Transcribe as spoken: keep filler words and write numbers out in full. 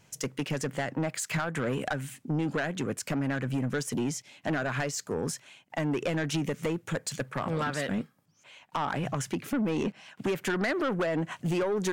because of that next cadre of new graduates coming out of universities and out of high schools and the energy that they put to the problems. Love it. Right? I, I'll speak for me. We have to remember when the older